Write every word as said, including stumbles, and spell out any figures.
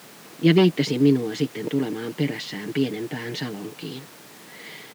ja viittasi minua sitten tulemaan perässään pienempään salonkiin.